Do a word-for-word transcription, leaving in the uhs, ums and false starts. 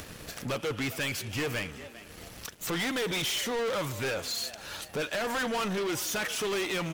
let there be thanksgiving. For you may be sure of this, that everyone who is sexually immoral